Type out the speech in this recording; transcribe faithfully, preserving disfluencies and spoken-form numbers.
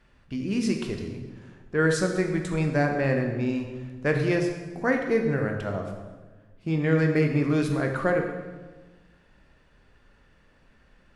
Be easy, Kitty. There is something between that man and me that he is quite ignorant of. He nearly made me lose my credit